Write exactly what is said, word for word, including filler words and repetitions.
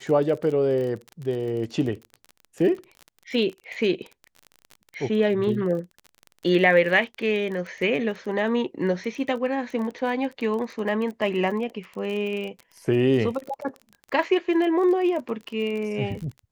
Ushuaia, pero de, de Chile. ¿Sí? Sí, sí. Sí, ahí Ok. mismo. Y la verdad es que, no sé, los tsunamis, no sé si te acuerdas, hace muchos años que hubo un tsunami en Tailandia que fue Sí, súper casi el fin del mundo allá, sí. porque